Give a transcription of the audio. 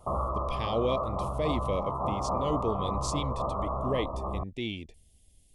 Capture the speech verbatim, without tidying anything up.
The power and favour of these noblemen seemed to be great indeed.